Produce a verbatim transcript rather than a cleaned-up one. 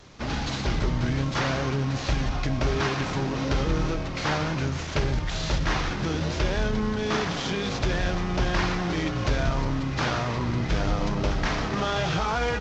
Being tired and sick and ready for another kind of fix. The damage is damaging me down, down, down. My heart